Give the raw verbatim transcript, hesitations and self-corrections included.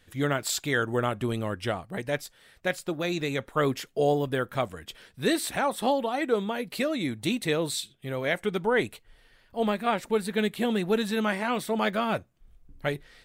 If you're not scared, we're not doing our job, right? That's that's the way they approach all of their coverage. This household item might kill you. Details, you know, after the break. Oh my gosh, what is it going to kill me? What is it in my house? Oh my God. Right?